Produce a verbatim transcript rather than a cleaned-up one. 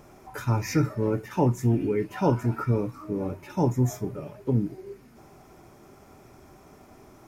卡氏合跳蛛为跳蛛科合跳蛛属的动物。